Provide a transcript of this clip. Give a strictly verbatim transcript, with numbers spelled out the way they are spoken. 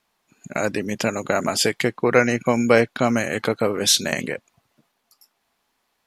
އަދި މިތަނުގައި މަސައްކަތް ކުރަނީ ކޮން ބައެއް ކަމެއް އެކަކަށްވެސް ނޭނގެ